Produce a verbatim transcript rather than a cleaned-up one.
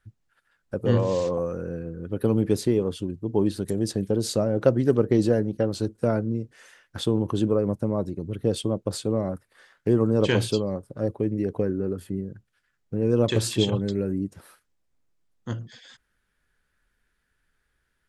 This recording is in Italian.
Eh, Mm. però eh, perché non mi piaceva subito. Dopo ho visto che invece è interessante, ho capito perché i geni che hanno sette anni sono così bravi in matematica, perché sono appassionati. E io non ero Certo, appassionato, eh, quindi è quello alla fine. Devi avere la certo, passione certo. nella vita. Eh.